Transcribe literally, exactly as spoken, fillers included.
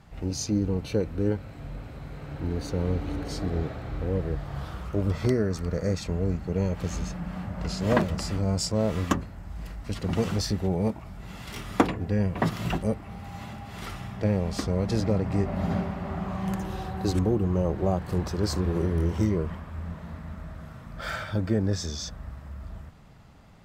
You see it on check there. On this side, you can see it. However, over here is where the action really go down because it's the slide. See how I slide? When you push the button, this will go up, down, up, down. So I just got to get this motor mount locked into this little area here. Again, this is